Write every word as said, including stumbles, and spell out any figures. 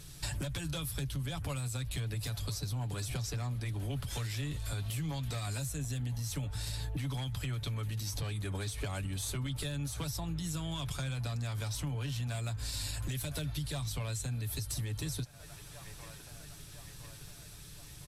L'appel d'offres est ouvert pour la Z A C des quatre saisons à Bressuire. C'est l'un des gros projets du mandat. La seizième édition du Grand Prix automobile historique de Bressuire a lieu ce week-end, soixante-dix ans après la dernière version originale. Les Fatal Picards sur la scène des festivités se